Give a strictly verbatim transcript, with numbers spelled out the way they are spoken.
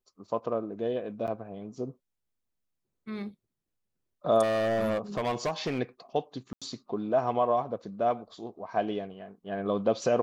الفترة اللي جاية الذهب هينزل. امم آه فما انصحش انك تحطي فلوسك كلها مرة واحدة في الذهب، وخصوص- وحاليا يعني يعني لو الذهب سعره